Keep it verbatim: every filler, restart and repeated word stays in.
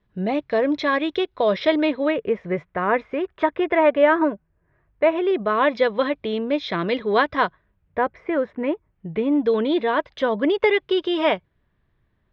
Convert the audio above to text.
मैं कर्मचारी के कौशल में हुए इस विस्तार से चकित रह गया हूँ। पहली बार जब वह टीम में शामिल हुआ था, तब से उसने दिन दूनी रात चौगुनी तरक्की की है।